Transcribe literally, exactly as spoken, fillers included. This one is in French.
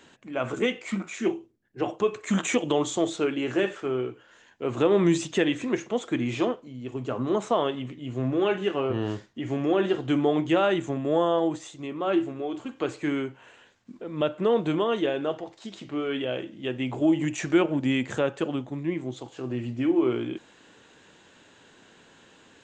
la vraie culture, genre pop culture dans le sens euh, les refs euh, euh, vraiment musical et film, je pense que les gens ils regardent moins ça, hein. Ils, ils vont moins lire, euh, Hmm. ils vont moins lire de manga, ils vont moins au cinéma, ils vont moins au truc parce que euh, maintenant, demain, il y a n'importe qui qui peut, il y a, il y a des gros youtubeurs ou des créateurs de contenu, ils vont sortir des vidéos. euh,